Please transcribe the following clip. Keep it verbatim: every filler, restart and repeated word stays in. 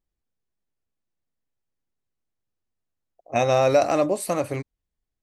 انا لا انا بص انا في